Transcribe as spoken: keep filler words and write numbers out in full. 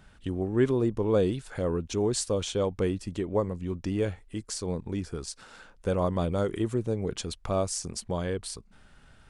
You will readily believe how rejoiced I shall be to get one of your dear, excellent letters, that I may know everything which has passed since my absence.